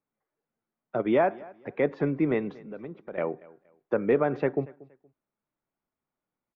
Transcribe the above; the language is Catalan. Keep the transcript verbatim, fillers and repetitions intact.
Aviat, aquests sentiments de menyspreu també van ser compartits.